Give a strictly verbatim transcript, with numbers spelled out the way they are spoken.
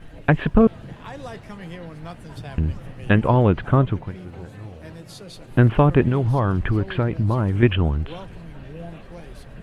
I suppose. I like coming here when nothing's happening for me. And all its consequences. And, and thought it no harm to excite my vigilance.